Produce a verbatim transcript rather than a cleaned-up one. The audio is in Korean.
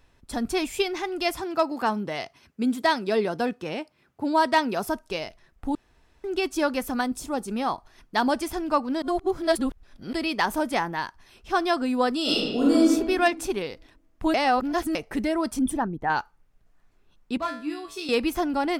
전체 오십일 개 선거구 가운데 민주당 열여덟 개, 공화당 여섯 개, 보수 한 개 지역에서만 치러지며 나머지 선거구는 노부훈들이 나서지 않아 현역 의원이 오는 십일월 칠일 본회의에 그대로 진출합니다. 이번 뉴욕시 예비선거는